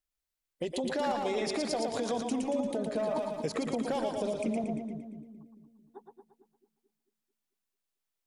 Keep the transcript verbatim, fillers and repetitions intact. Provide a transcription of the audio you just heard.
Mais ton cas, mais est-ce que ça représente tout le monde, ton cas? Est-ce que ton cas représente tout le monde?